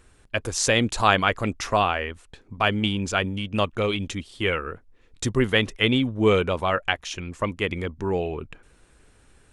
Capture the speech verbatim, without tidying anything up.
At the same time, I contrived, by means I need not go into here, to prevent any word of our action from getting abroad.